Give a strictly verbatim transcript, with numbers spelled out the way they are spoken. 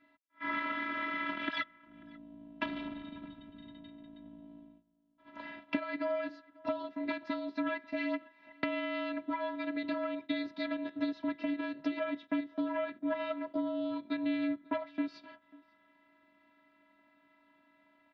Categories, all from good tools to right T. And what I'm going to be doing is giving this Makita D H P fluoride one all the new brushes.